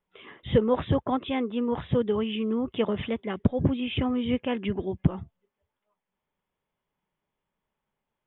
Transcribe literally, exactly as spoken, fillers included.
Ce morceau contient dix morceaux originaux qui reflètent la proposition musicale du groupe.